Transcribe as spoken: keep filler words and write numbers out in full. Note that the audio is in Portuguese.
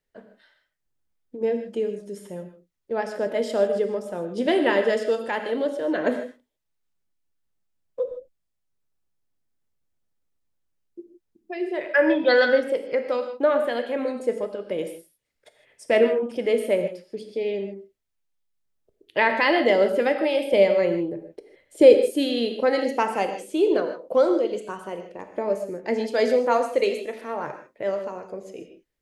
Meu Deus do céu. Eu acho que eu até choro de emoção. De verdade, eu acho que eu vou ficar até emocionada. Pois é. Amiga, ela vai ser. Eu tô. Nossa, ela quer muito ser fotopeça. Espero muito que dê certo, porque é a cara dela. Você vai conhecer ela ainda. Se, se quando eles passarem, se não, quando eles passarem pra próxima, a gente vai juntar os três pra falar, pra ela falar com você.